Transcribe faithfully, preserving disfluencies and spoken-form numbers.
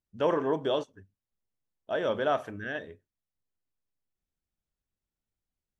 الدوري الاوروبي قصدي. ايوه بيلعب في النهائي.